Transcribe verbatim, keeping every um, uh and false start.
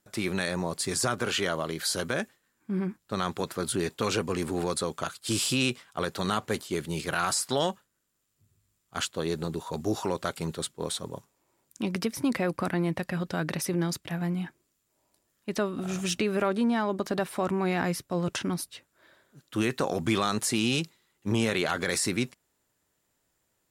negatívne emócie zadržiavali v sebe. Mm. To nám potvrdzuje to, že boli v úvodzovkách tichí, ale to napätie v nich rástlo, až to jednoducho buchlo takýmto spôsobom. Kde vznikajú korene takéhoto agresívneho správania? Je to vždy v rodine, alebo teda formuje aj spoločnosť? Tu je to o bilancii miery agresivity.